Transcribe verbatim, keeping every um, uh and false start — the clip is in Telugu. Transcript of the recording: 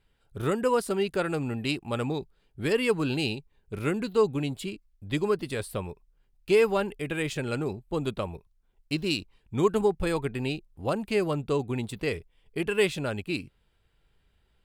రెండవ సమీకరణం నుండి మనము వేరియబుల్ ని రెండుతో గుణించి దిగుమతి చేస్తాము, కే వన్ ఇటరేషన్లను పొందుతాము, ఇది నూట ముప్పై ఒకటిని వన్ కే వన్ తో గుణించితే ఇటరేషనానికి